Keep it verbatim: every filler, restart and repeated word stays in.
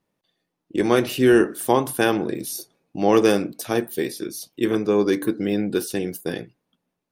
You might hear "font families" more than "typefaces", even though they could mean the same thing.